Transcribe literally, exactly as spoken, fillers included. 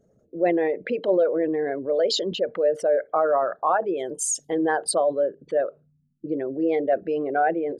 when our, people that we're in a relationship with are, are our audience, and that's all that, that, you know, we end up being an audience